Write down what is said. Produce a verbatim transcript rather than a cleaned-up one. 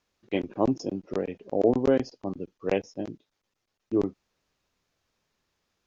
You can concentrate always on the present. You'll